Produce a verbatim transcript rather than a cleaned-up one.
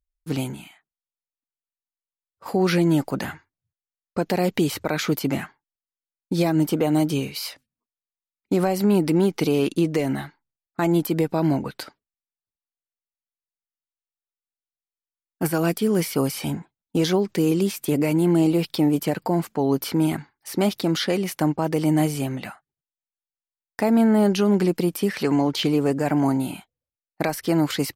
явление. Хуже некуда. Поторопись, прошу тебя. Я на тебя надеюсь. И возьми Дмитрия и Дэна. Они тебе помогут. Золотилась осень, и желтые листья, гонимые легким ветерком в полутьме, с мягким шелестом падали на землю. Каменные джунгли притихли в молчаливой гармонии, раскинувшись